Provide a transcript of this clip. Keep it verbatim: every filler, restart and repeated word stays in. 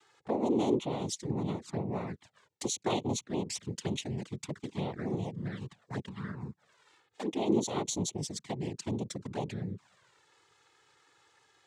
But when Lovejoy still went for a walk, despite Miss Greig's contention that he took the air early at night, like an owl, and during his absence Missus Kidney attended to the bedroom.